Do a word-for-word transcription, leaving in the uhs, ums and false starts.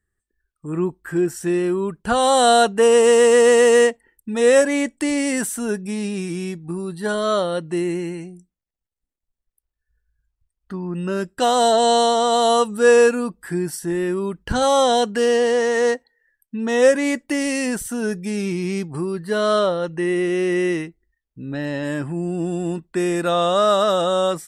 रुख से उठा दे मेरी तीसगी बुझा दे, तू नकाबे रुख से उठा दे मेरी तीसगी बुझा दे। मैं हूँ तेरा